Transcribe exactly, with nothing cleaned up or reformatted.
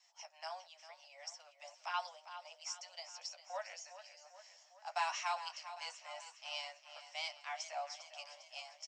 have known you for years, who have been following you, maybe students or supporters of you, about how we do business and prevent ourselves from getting into